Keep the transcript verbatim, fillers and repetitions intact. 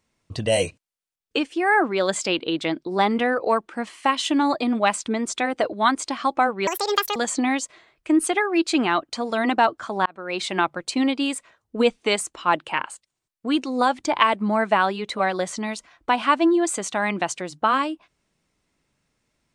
today. If you're a real estate agent, lender, or professional in Westminster that wants to help our real estate investor listeners, consider reaching out to learn about collaboration opportunities with this podcast. We'd love to add more value to our listeners by having you assist our investors buy,